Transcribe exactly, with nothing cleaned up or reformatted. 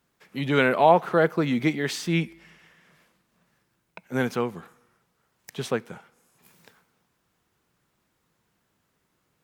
You're doing it all correctly. You get your seat, and then it's over. Just like that.